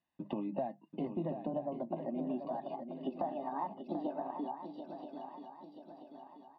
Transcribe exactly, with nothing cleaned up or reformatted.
Actualitat. És directora del Departament d'Història, Història de l'Art i Geografia.